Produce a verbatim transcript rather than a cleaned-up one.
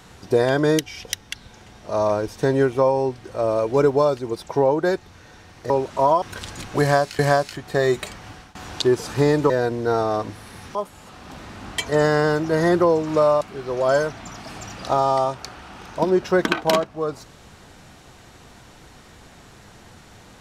damaged. Uh, it's ten years old. Uh, what it was, it was corroded. Off. We had to had to take this handle and um, off, and the handle uh, is a wire. Uh, only tricky part was